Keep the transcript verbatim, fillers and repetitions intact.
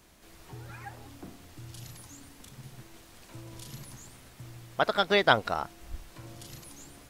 また隠れたんか。